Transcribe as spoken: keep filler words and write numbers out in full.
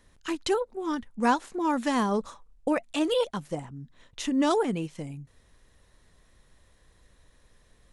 I don't want Ralph Marvell or any of them to know anything.